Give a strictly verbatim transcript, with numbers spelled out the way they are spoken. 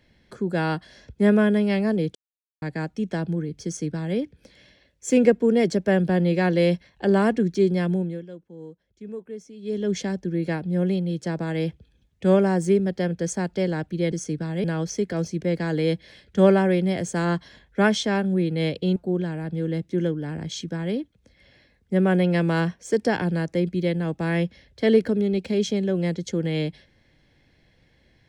ခုကမြန်မာနိုင်ငံကနေကတိတာမှုတွေဖြစ်စေပါတယ်စင်ကာပူနဲ့ဂျပန်ဘဏ်တွေကလည်းအလားတူကြေညာမှုမျိုးလုပ်ဖို့ဒီမိုကရေစီရေးလှုပ်ရှားသူတွေကမျှော်လင့်နေကြပါတယ်ဒေါ်လာဈေးမတန်တဆတက်လာပြီးတဲ့စီပါတယ်နောက်စစ်ကောင်စီဘက်ကလည်းဒေါ်လာတွေနဲ့အစားရုရှားငွေနဲ့အင်ကိုလာတာမျိုးလည်းပြုလုပ်လာတာရှိပါတယ်မြန်မာနိုင်ငံမှာစစ်တပ်အာဏာသိမ်းပြီးတဲ့နောက်ပိုင်း telecommunication လုပ်ငန်းတချို့နဲ့